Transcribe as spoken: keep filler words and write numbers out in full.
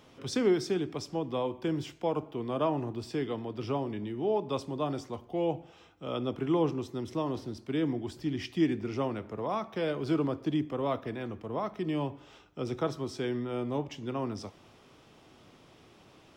Posebej veseli pa smo, da v tem športu naravno dosegamo državni nivo, da smo danes lahko na priložnostnem slavnostnem sprejemu gostili štiri državne prvake oziroma tri prvake in eno prvakinjo, za kar smo se jim na občini ravno zahvalili.